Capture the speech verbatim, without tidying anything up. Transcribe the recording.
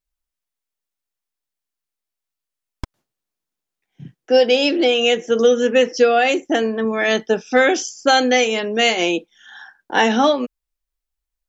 Good evening, it's Elizabeth Joyce, and we're at the first Sunday in May. I hope